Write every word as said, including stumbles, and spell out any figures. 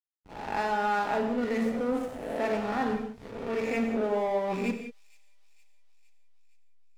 a algunos de estos sale mal. Por ejemplo,